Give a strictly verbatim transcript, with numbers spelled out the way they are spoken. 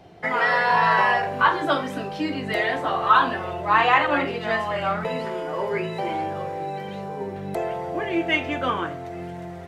Uh, I just hope there's some cuties there. That's all I know. Right? I didn't want to get dressed for no reason. No reason. Where do you think you're going?